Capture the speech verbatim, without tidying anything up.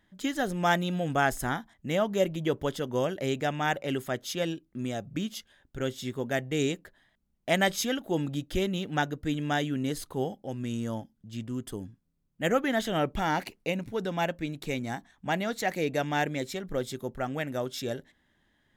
Jesus Money Mombasa ne oger gi jo Portugal e higa mar eluf achiel mia abich prochiko gadek. En achiel kuom gikeni mag piny ma UNESCO omiyo ji duto. Nairobi National Park en puodho mar piny Kenya mane ochak e higa mar mia achiel prochiko prang'wen gauchiel.